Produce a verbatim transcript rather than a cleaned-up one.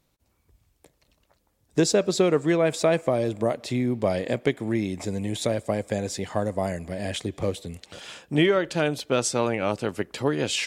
This episode of Real Life Sci-Fi is brought to you by Epic Reads and the new sci-fi fantasy Heart of Iron by Ashley Poston. New York Times bestselling author Victoria